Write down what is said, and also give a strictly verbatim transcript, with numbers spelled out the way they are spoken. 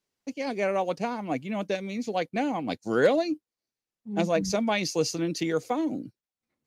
Like, yeah, I get it all the time. I'm like, you know what that means? Like, no. I'm like, really? Mm-hmm. I was like, somebody's listening to your phone.